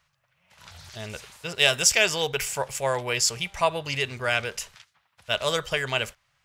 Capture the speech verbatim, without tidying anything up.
And, this, yeah, this guy's a little bit far, far away, so he probably didn't grab it. That other player might have